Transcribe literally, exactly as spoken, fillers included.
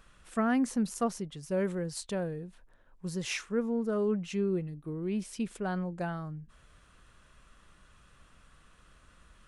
Frying some sausages over a stove was a shriveled old Jew in a greasy flannel gown.